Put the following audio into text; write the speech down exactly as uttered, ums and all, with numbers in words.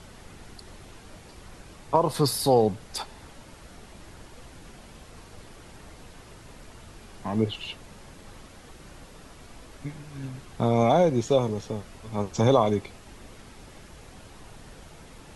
حرف الصاد. معلش. آه عادي، سهلة سهلة، هسهلها عليك.